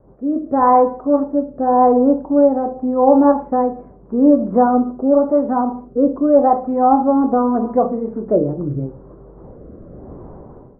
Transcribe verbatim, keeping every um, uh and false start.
Die pij, korte pij, écouleration Marseille, des jambes, courtes jambes, écouleration vendange, et puis on faisait sous taille, hein,